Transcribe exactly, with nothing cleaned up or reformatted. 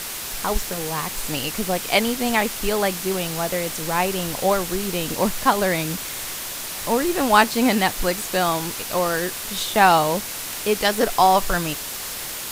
helps relax me, because like anything I feel like doing, whether it's writing or reading or coloring or even watching a Netflix film or show, it does it all for me.